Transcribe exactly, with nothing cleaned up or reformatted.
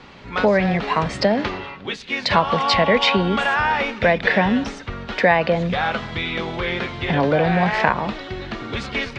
Pour in your pasta, top with cheddar cheese, breadcrumbs, dragon, and a little more fowl.